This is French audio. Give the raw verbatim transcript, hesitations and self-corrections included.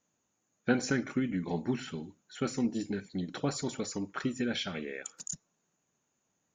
vingt-cinq rue du Grand Bousseau, soixante-dix-neuf mille trois cent soixante Prizay-la-Charrière